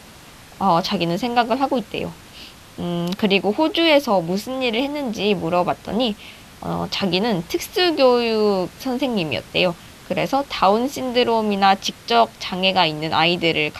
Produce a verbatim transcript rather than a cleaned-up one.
어, 자기는 생각을 하고 있대요. 음, 그리고 호주에서 무슨 일을 했는지 물어봤더니 어, 자기는 특수교육 선생님이었대요. 그래서 다운 신드롬이나 지적 장애가 있는 아이들을